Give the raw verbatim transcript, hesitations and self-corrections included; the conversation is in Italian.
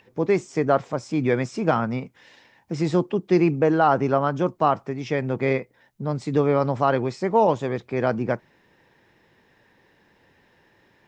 potesse dar fastidio ai messicani e si sono tutti ribellati, la maggior parte dicendo che non si dovevano fare queste cose perché era di cattiva